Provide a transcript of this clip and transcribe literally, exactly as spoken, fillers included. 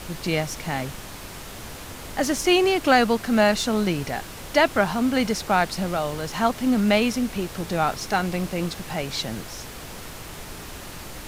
with G S K. As a senior global commercial leader, Deborah humbly describes her role as helping amazing people do outstanding things for patients.